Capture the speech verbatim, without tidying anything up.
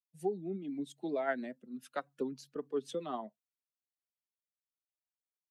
volume muscular, né, para não ficar tão desproporcional.